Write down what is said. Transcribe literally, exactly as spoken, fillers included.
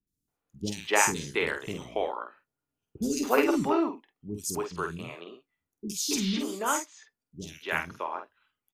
Jack stared in horror. "Play the flute," whispered Annie. "Is she nuts?" Jack thought.